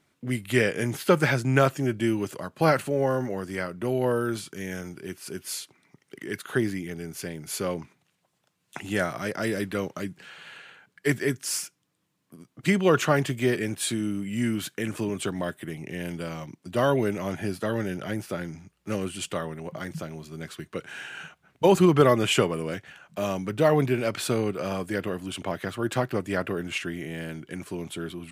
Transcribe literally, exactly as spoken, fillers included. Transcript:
we get, and stuff that has nothing to do with our platform or the outdoors, and it's it's it's crazy and insane. So yeah, I I, I don't I it, it's people are trying to get into use influencer marketing, and um, Darwin on his Darwin and Einstein. No, it was just Darwin. Einstein was the next week, but both who have been on this show, by the way. Um, but Darwin did an episode of the Outdoor Evolution podcast where he talked about the outdoor industry and influencers. It was